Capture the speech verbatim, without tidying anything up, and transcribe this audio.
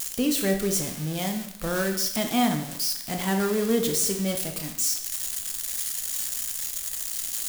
These represent men, birds, and animals and have a religious significance.